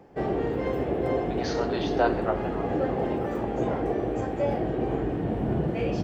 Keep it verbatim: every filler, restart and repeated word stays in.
Perché sono due città che proprio non...